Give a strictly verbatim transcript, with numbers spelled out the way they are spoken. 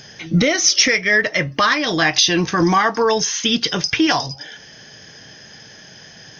This triggered a by-election for Marlborough's seat of Peel.